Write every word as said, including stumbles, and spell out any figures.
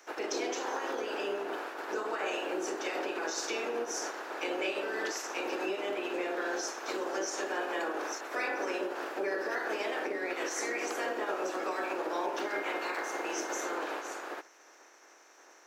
potentially leading the way in subjecting our students and neighbors and community members to a list of unknowns. Frankly, we are currently in a period of serious unknowns regarding the long-term impacts of these facilities.